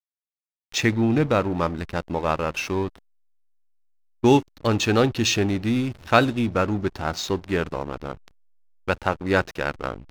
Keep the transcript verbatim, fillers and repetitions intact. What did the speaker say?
چگونه بر او مملکت مقرر شد؟ گفت آنچنان که شنیدی خلقی بر او به تعصب گرد آمدند و تقویت کردند